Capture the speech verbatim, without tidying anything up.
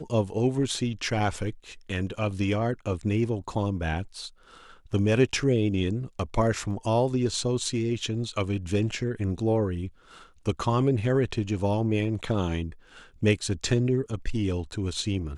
of oversea traffic and of the art of naval combats, the Mediterranean, apart from all the associations of adventure and glory, the common heritage of all mankind, makes a tender appeal to a seaman.